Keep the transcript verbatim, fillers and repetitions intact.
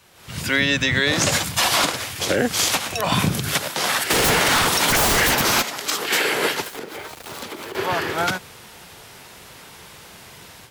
Three degrees. Sure. Oh. Fuck, man.